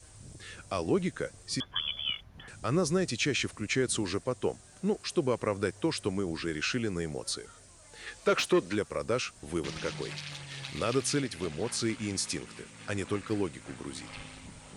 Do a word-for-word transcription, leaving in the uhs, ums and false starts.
А логика, она, знаете, чаще включается уже потом, ну, чтобы оправдать то, что мы уже решили на эмоциях. Так что для продаж вывод какой? Надо целить в эмоции и инстинкты, а не только логику грузить.